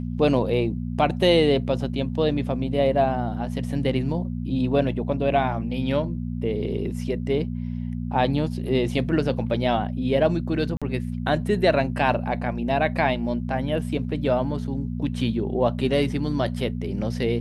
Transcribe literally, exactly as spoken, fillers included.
Bueno, eh, parte del pasatiempo de mi familia era hacer senderismo y bueno, yo cuando era niño de siete años eh, siempre los acompañaba y era muy curioso porque s- antes de arrancar a caminar acá en montañas siempre llevábamos un cuchillo o aquí le decimos machete, no sé